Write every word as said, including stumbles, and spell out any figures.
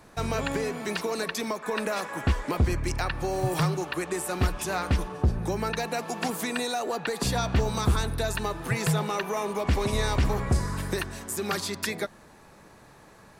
Mababy ngona tima kondako mababy apo hango gwedeza matako goma ngada kukuvinila wa bechapo my hunters my breeze I'm around waponyapo zimachitika